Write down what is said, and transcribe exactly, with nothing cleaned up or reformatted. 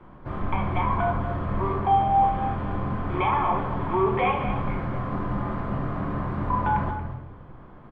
And now, group A. Now, group A.